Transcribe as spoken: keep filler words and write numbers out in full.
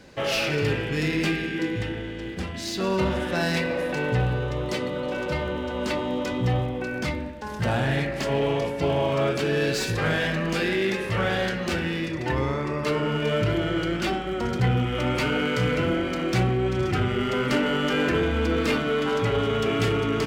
Should be so thankful, thankful for this friendly, friendly world.